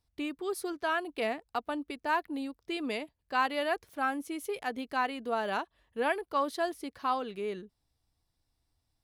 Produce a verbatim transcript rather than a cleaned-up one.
टीपू सुल्तानकेँ अपन पिताक नियुक्तिमे कार्यरत फ्रांसीसी अधिकारी द्वारा रण कौशल सिखाओल गेल।